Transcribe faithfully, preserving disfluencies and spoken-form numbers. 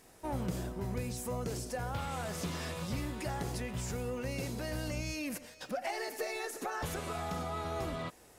Reach for the stars, you got to truly believe, but anything is possible.